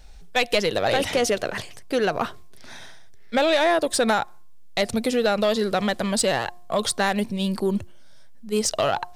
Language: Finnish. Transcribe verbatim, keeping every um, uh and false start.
Kaikkea siltä väliltä. Kaikkea siltä väliltä, kyllä vaan. Meillä oli ajatuksena, että me kysytään toisiltamme tämmöisiä, onko tää nyt niin kuin this or